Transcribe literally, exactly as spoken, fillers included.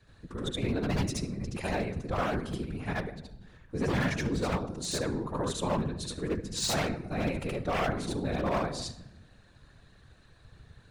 for it has been lamenting the decay of the diary-keeping habit, with the natural result that several correspondents have written to say that they have kept diaries all their lives.